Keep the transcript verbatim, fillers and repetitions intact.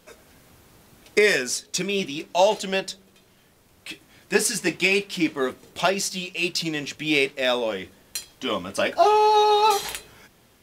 is, to me, the ultimate. This is the gatekeeper of Paiste eighteen inch B eight alloy doom. It's like, oh!